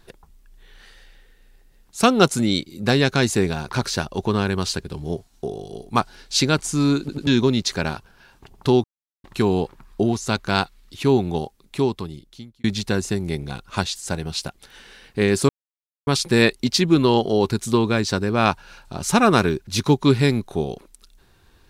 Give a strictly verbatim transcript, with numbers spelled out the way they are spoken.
さんがつにダイヤ改正が各社行われましたけども、まあ、しがつじゅうごにちから東京、大阪、兵庫、京都に緊急事態宣言が発出されました。えー、それにまして一部の鉄道会社ではさらなる時刻変更、